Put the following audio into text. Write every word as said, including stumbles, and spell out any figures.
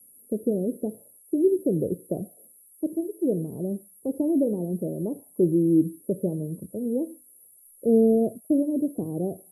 perché noi sta, quindi dice il detto, facciamoci del male, facciamo del male anche a Emma, così sappiamo in compagnia, e proviamo a giocare,